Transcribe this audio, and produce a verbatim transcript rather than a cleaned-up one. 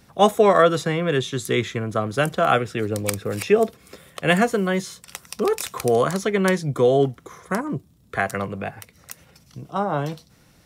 All four are the same. It is just Zacian and Zamazenta, obviously resembling Sword and Shield. And it has a nice, oh, that's cool. It has like a nice gold crown pattern on the back. And I